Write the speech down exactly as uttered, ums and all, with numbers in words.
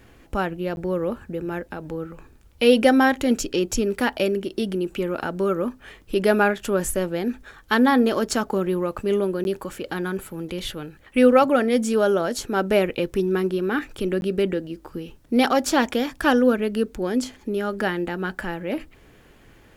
apar gi aboro dwe mar aboro. E higa mar twenty eighteen, ka en gi higni piero aboro, higa mar two thousand seven, Annan ne ochako riwruok miluongo ni Kofi Annan Foundation. Riwruogno ne jiwo loch maber e piny mangima kendo gi bedo gi kwe. Ne ochake kaluwore gi puonj ni oganda makare